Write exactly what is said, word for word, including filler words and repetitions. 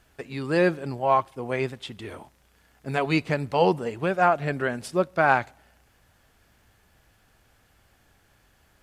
that you live and walk the way that you do, and that we can boldly, without hindrance, look back